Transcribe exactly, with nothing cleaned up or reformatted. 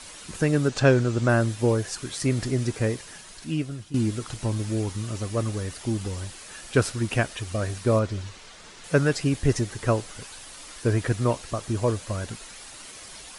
something in the tone of the man's voice which seemed to indicate that even he looked upon the warden as a runaway schoolboy, just recaptured by his guardian, and that he pitied the culprit, though he could not but be horrified at